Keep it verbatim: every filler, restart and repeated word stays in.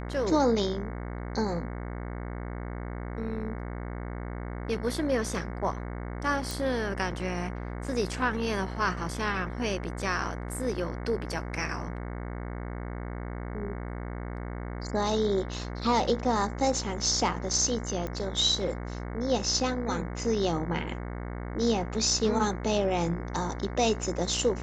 就做零，嗯嗯，也不是没有想过，但是感觉自己创业的话，好像会比较自由度比较高。所以还有一个非常小的细节，就是你也向往自由嘛，你也不希望被人呃一辈子的束缚